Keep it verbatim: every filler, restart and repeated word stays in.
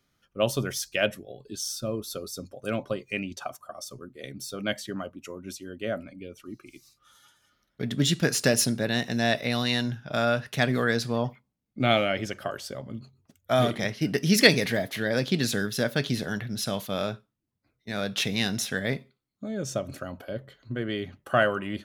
but also their schedule is so, so simple. They don't play any tough crossover games. So next year might be Georgia's year again and get a three-peat. Would, would you put Stetson Bennett in that alien uh, category as well? No, no, he's a car salesman. Oh, okay. He, he's going to get drafted, right? Like, he deserves it. I feel like he's earned himself a, you know, a chance, right? Well, he has a seventh round pick. Maybe priority